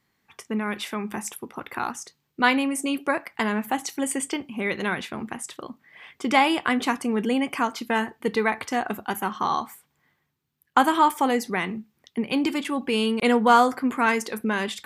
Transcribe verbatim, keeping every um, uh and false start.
to the Norwich Film Festival podcast. My name is Neve Brooke and I'm a festival assistant here at the Norwich Film Festival. Today I'm chatting with Lena Kalcheva, the director of Other Half. Other Half follows Ren, an individual being in a world comprised of merged